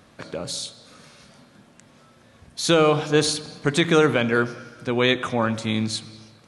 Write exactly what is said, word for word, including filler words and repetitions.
us. So this particular vendor, the way it quarantines,